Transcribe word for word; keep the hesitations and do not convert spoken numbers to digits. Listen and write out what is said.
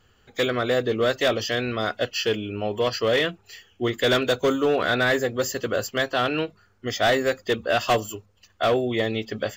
هتكلم عليها دلوقتي علشان ما اقتش الموضوع شوية. والكلام ده كله انا عايزك بس تبقى سمعت عنه، مش عايزك تبقى حافظه او يعني تبقى